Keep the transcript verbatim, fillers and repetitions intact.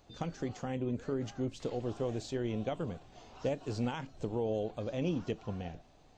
country trying to encourage groups to overthrow the Syrian government. That is not the role of any diplomat.